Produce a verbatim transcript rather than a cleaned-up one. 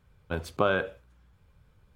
It's but